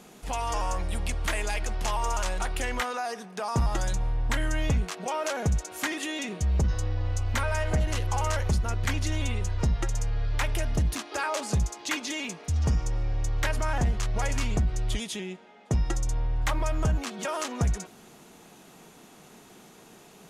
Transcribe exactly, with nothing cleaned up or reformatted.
Palm, you get paid like a pawn. I came up like the dawn. Riri, water, Fiji. My life rated R, it's not P G. I kept the two thousand, G G. That's my wifey, Chi-Chi. I'm my money young like a